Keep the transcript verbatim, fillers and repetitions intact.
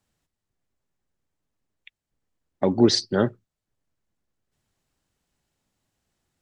August, ne?